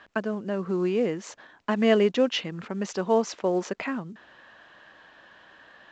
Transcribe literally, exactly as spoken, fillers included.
I don't know who he is. I merely judge him from Mister Horsfall's account."